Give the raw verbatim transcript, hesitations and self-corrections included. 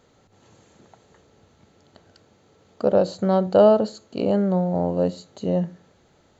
краснодарские новости